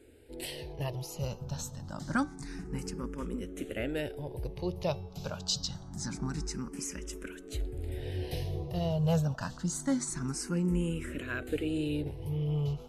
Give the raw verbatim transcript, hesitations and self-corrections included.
Nadam se da ste dobro. Nećemo pominjati vreme ovoga puta. Proći će. Zažmurit ćemo i sve će proći. E, ne znam kakvi ste, samosvojni, hrabri, mm,